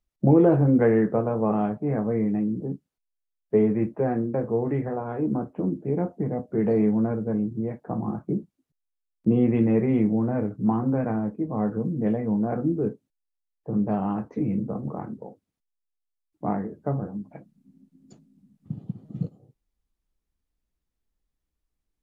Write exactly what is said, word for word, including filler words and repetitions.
மூலகங்கள் பலவாகி அவை இணைந்து பேதித்த அண்ட கோடிகளாய் மற்றும் பிறப்பிறப்பிடை உணர்தல் இயக்கமாகி நீதி நெறி உணர் மாந்தராகி வாழும் நிலை உணர்ந்து துண்ட ஆற்றி இன்பம் காண்போம். வாழ்க வளமுடன்.